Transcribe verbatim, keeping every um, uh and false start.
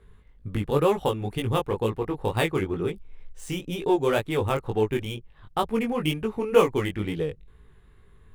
বিপদৰ সন্মুখীন হোৱা প্ৰকল্পটোক সহায় কৰিবলৈ চি ই অ' গৰাকী অহাৰ খবৰটো দি আপুনি মোৰ দিনটো সুন্দৰ কৰি তুলিলে।